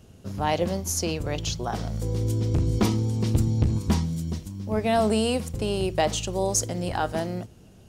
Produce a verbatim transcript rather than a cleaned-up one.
Vitamin C rich lemon. We're gonna leave the vegetables in the oven